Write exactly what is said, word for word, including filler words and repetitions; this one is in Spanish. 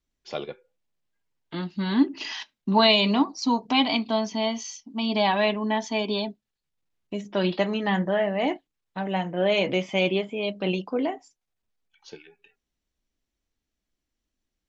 salga. Ujú. Bueno, súper. Entonces me iré a ver una serie que estoy terminando de ver, hablando de, de series y de películas. Excelente.